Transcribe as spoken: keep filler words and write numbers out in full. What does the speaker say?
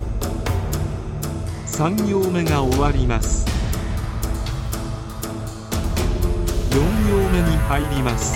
さん行目が終わります。よん行目に入ります。